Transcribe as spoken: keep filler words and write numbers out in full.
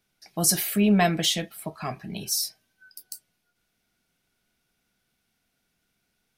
was a free membership for companies.